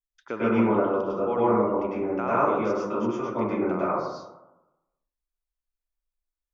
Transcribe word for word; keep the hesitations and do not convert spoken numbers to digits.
que viuen a la plataforma continental i als talussos continentals.